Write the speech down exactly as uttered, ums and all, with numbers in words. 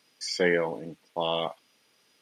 sail in Cla